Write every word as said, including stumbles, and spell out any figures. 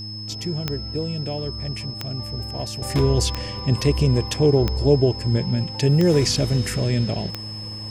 two hundred billion dollars pension fund for fossil fuels and taking the total global commitment to nearly seven trillion dollars.